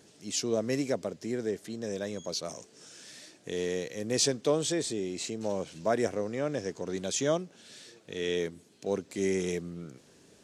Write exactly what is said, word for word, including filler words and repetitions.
y Sudamérica a partir de fines del año pasado. Eh, en ese entonces eh, hicimos varias reuniones de coordinación eh, porque